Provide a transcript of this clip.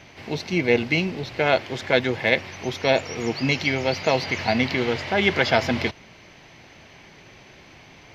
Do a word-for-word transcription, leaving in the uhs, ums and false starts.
उसकी वेलबींग, उसका उसका जो है उसका रुकने की व्यवस्था, उसके खाने की व्यवस्था ये प्रशासन के